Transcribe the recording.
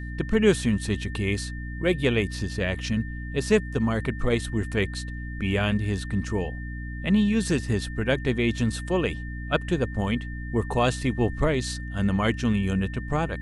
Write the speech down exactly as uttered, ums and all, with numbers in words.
The producer in such a case regulates this action as if the market price were fixed beyond his control, and he uses his productive agents fully up to the point where cost equal price on the marginal unit of product.